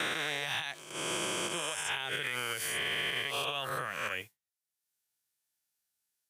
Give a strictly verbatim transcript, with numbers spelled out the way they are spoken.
react to what's happening with me. Well, currently.